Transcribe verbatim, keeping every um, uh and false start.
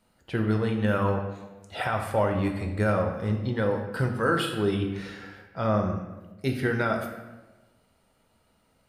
to really know how far you can go. And, you know, conversely, um, if you're not